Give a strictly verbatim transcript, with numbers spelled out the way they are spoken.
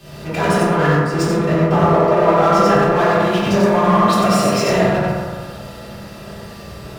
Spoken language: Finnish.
Mikä on semmoinen, siis miten taloutta, joka on sisällä vaikka ihmiset vaan haastaa seksiä.